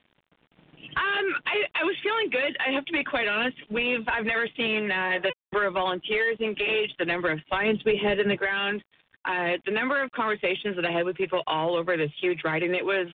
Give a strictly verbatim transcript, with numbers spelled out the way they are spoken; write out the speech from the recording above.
Um, I, I was feeling good. I have to be quite honest. We've I've never seen uh, the number of volunteers engaged, the number of signs we had in the ground, uh, the number of conversations that I had with people all over this huge riding. It was